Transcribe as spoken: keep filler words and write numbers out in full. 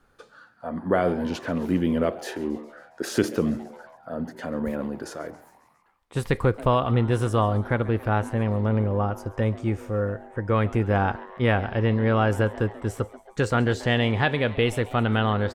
um, rather than just kind of leaving it up to the system um, to kind of randomly decide. Just a quick follow. I mean, this is all incredibly fascinating. We're learning a lot. So thank you for, for going through that. Yeah, I didn't realize that the, this just understanding, having a basic fundamental understanding